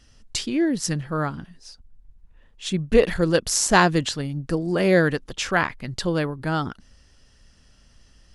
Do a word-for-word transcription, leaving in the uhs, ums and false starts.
tears in her eyes. She bit her lips savagely and glared at the track until they were gone.